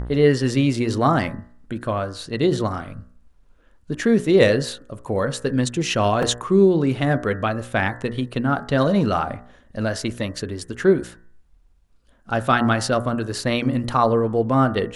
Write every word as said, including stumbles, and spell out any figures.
It is as easy as lying, because it is lying. The truth is, of course, that Mister Shaw is cruelly hampered by the fact that he cannot tell any lie unless he thinks it is the truth. I find myself under the same intolerable bondage.